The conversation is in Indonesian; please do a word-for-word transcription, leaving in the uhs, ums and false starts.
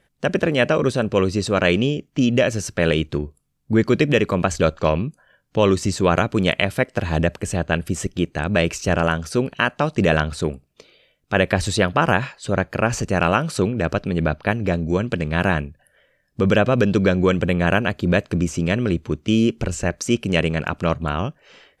Tapi ternyata urusan polusi suara ini tidak sesepele itu. Gue kutip dari kompas dot com, polusi suara punya efek terhadap kesehatan fisik kita baik secara langsung atau tidak langsung. Pada kasus yang parah, suara keras secara langsung dapat menyebabkan gangguan pendengaran. Beberapa bentuk gangguan pendengaran akibat kebisingan meliputi persepsi kenyaringan abnormal,